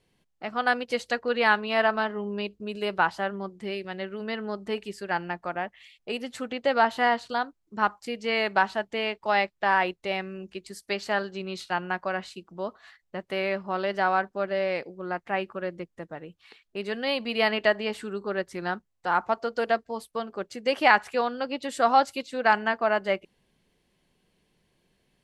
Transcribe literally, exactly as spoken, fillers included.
এখন আমি চেষ্টা করি আমি আর আমার রুমমেট মিলে বাসার মধ্যেই মানে রুমের মধ্যেই কিছু রান্না করার। এই যে ছুটিতে বাসায় আসলাম, ভাবছি যে বাসাতে কয়েকটা আইটেম কিছু স্পেশাল জিনিস রান্না করা শিখবো, যাতে হলে যাওয়ার পরে ওগুলা ট্রাই করে দেখতে পারি। এই জন্য এই বিরিয়ানিটা দিয়ে শুরু করেছিলাম। তো আপাতত এটা পোস্টপোন করছি, দেখি আজকে অন্য কিছু সহজ কিছু রান্না করা যায়।